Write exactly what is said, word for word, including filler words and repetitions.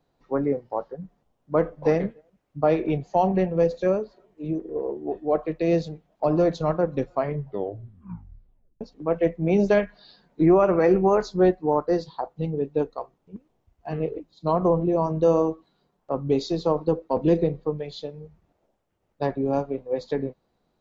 equally important. But then okay. by informed investors, you uh, what it is, although it's not a defined term, but it means that you are well versed with what is happening with the company, and it's not only on the uh, basis of the public information that you have invested in.